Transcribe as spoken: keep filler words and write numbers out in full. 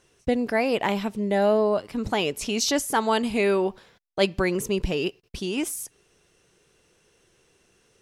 been great. I have no complaints. He's just someone who like brings me pay- peace.